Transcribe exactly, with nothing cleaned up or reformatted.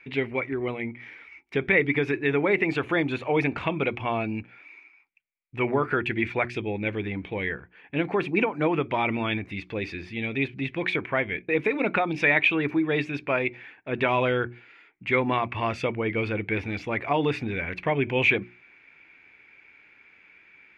of what you're willing to pay, because it, the way things are framed is always incumbent upon the worker to be flexible, never the employer. And of course, we don't know the bottom line at these places. You know, these these books are private. If they want to come and say, actually, if we raise this by a dollar, Joe Ma Pa Subway goes out of business, like, I'll listen to that. It's probably bullshit.